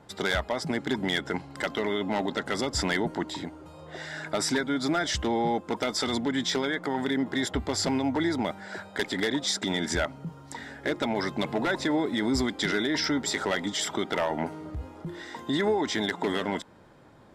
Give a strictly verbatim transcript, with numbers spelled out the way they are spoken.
острые опасные предметы, которые могут оказаться на его пути. А следует знать, что пытаться разбудить человека во время приступа сомнамбулизма категорически нельзя. Это может напугать его и вызвать тяжелейшую психологическую травму. Его очень легко вернуть